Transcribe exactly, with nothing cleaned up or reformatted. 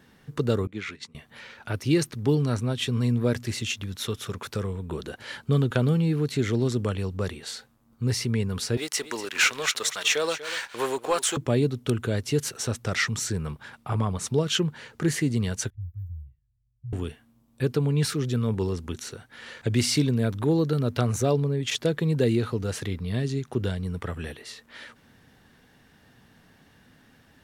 по дороге жизни. Отъезд был назначен на январь тысяча девятьсот сорок второго года, но накануне его тяжело заболел Борис. На семейном совете было решено, что сначала в эвакуацию поедут только отец со старшим сыном, а мама с младшим присоединятся к ним. Увы, этому не суждено было сбыться. Обессиленный от голода, Натан Залманович так и не доехал до Средней Азии, куда они направлялись.